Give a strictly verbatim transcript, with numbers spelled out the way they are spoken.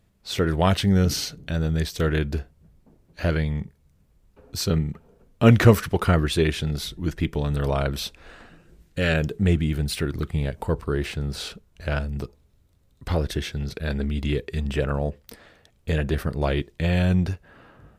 started watching this, and then they started having some uncomfortable conversations with people in their lives, and maybe even started looking at corporations and politicians and the media in general in a different light. And